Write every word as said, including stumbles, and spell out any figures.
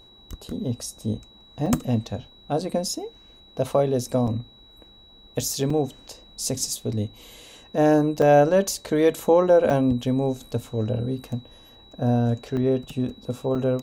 txt and enter. As you can see, the file is gone. It's removed successfully. And uh, let's create folder and remove the folder. We can uh, create the folder